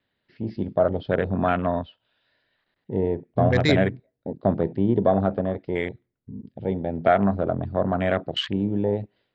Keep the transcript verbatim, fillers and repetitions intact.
difícil para los seres humanos. Eh, vamos a tener Competir. que competir, vamos a tener que reinventarnos de la mejor manera posible.